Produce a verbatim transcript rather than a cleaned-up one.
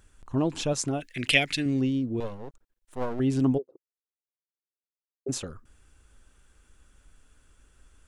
Colonel Chestnut and Captain Lee will, for a reasonable answer.